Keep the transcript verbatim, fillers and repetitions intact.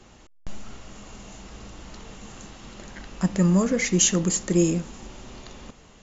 А ты можешь еще быстрее?